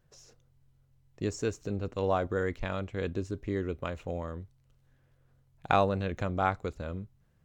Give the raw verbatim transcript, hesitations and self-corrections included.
The assistant at the library counter had disappeared with my form. Alan had come back with him,